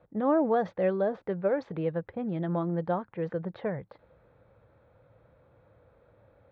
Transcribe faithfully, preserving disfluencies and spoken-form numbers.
nor was there less diversity of opinion among the doctors of the church.